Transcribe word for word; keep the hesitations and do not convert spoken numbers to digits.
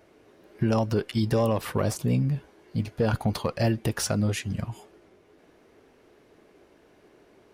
Lors de Idol of Wrestling, il perd contre El Texano Jr.